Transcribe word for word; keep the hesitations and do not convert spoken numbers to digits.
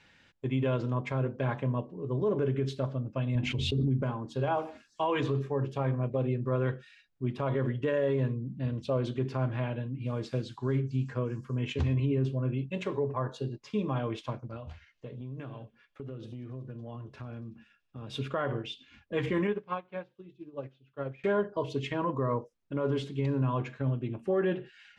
that he does, and I'll try to back him up with a little bit of good stuff on the financials so that we balance it out. Always look forward to talking to my buddy and brother. We talk every day, and, and it's always a good time had, and he always has great decode information, and he is one of the integral parts of the team I always talk about that you know, for those of you who have been long-time uh, subscribers. If you're new to the podcast, please do like, subscribe, share. It helps the channel grow and others to gain the knowledge currently being afforded.